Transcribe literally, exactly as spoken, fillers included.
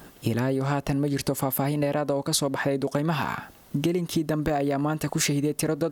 ilaa iyo haatan ma jirto faahfaahin dheeraad oo ka soo baxday duqeymaha gelinkii dambe ayaa maanta ku shahiday tiro dad